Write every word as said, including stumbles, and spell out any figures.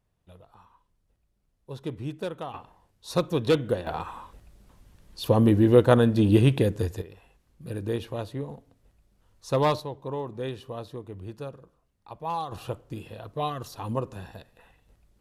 लगा, उसके भीतर का सत्व जग गया। स्वामी विवेकानंद जी यही कहते थे, मेरे देशवासियों, सवा सौ करोड़ देशवासियों के भीतर अपार शक्ति है, अपार सामर्थ्य है।